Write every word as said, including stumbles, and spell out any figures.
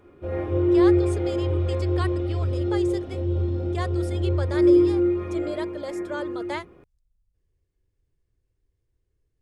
क्या तुस मेरी रुट्टी च घट्ट घ्यो नेईं पाई सकदे? क्या तुसें गी पता नेईं ऐ जे मेरा कोलेस्ट्रॉल मता ऐ?